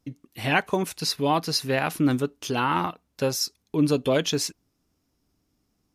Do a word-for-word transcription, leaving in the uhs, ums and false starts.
die Herkunft des Wortes werfen, dann wird klar, dass unser deutsches